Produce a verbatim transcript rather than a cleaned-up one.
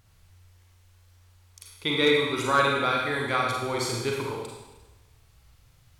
King David was writing about hearing God's voice in difficult